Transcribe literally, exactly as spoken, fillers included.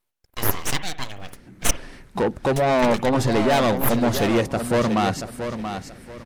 ¿Cómo, cómo se le llama? ¿Cómo sería estas formas?